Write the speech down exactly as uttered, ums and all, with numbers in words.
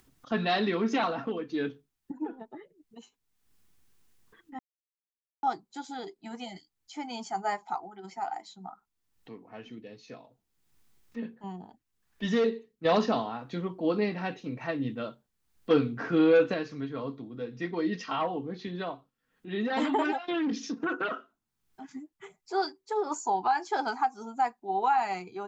很难留下来，我觉得。哦，就是有点确定想在法国留下来是吗？对，我还是有点小。嗯，毕竟你要想啊，就是国内他挺看你的本科在什么学校读的，结果一查我们学校，人家都不认识。就是就是索邦确实他只是在国外有